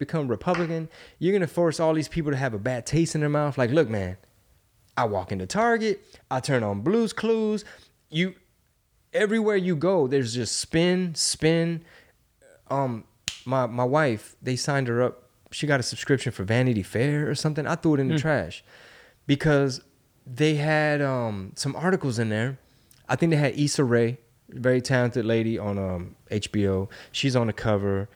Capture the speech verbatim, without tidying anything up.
become Republican, you're going to force all these people to have a bad taste in their mouth. Like, look, man, I walk into Target, I turn on Blue's Clues. You, everywhere you go, there's just spin, spin. Um, my my wife, they signed her up. She got a subscription for Vanity Fair or something. I threw it in the mm. trash because they had um, some articles in there. I think they had Issa Rae, very talented lady on um, H B O. She's on the cover.